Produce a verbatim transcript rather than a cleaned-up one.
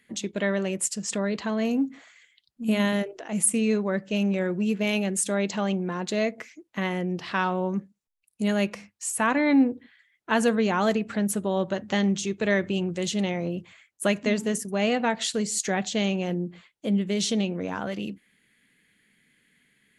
Jupiter relates to storytelling. Mm-hmm. And I see you working your weaving and storytelling magic, and how, you know, like Saturn as a reality principle, but then Jupiter being visionary. It's like there's this way of actually stretching and envisioning reality.